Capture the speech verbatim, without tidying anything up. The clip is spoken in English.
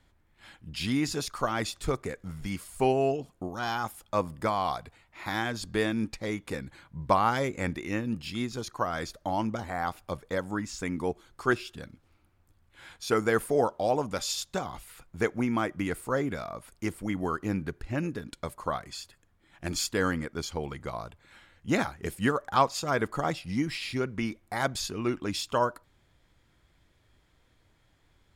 Jesus Christ took it. The full wrath of God has been taken by and in Jesus Christ on behalf of every single Christian. So therefore, all of the stuff that we might be afraid of if we were independent of Christ and staring at this holy God, yeah, if you're outside of Christ, you should be absolutely stark